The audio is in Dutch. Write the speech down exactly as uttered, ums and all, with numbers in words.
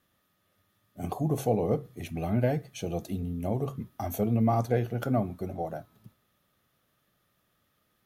Een goede follow-up is belangrijk zodat indien nodig aanvullende maatregelen genomen kunnen worden.